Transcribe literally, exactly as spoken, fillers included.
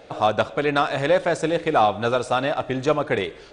د خپل نااهله فیصله خلاف نظرثانه اپیل جمع کړي